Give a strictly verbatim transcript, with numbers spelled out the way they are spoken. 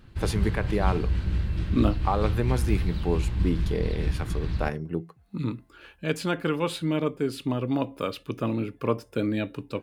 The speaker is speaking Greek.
θα συμβεί κάτι άλλο. Ναι. Αλλά δεν μας δείχνει πώς μπήκε σε αυτό το time loop. Mm. Έτσι είναι ακριβώς η μέρα της Μαρμότας, που ήταν νομίζω η πρώτη ταινία που το